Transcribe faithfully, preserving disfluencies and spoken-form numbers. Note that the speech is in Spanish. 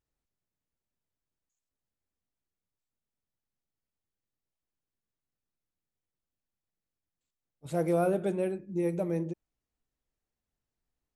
O sea que va a depender directamente.